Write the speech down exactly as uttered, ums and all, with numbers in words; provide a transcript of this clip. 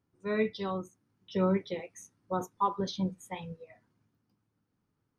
Virgil's "Georgics" was published in the same year.